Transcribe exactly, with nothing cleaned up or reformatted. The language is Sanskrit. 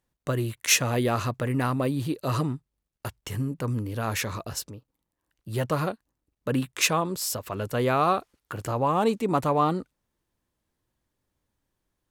परीक्षायाः परिणामैः अहम् अत्यन्तं निराशः अस्मि, यतः परीक्षां सफलतया कृतवानिति मतवान्।